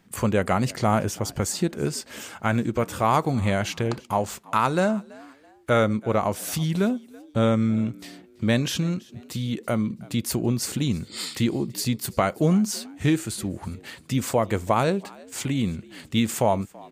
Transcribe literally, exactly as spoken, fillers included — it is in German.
von der gar nicht klar ist, was passiert ist, eine Übertragung herstellt auf alle ähm, oder auf viele ähm, Menschen, die ähm, die zu uns fliehen, die, die zu, bei uns Hilfe suchen, die vor Gewalt fliehen, die vor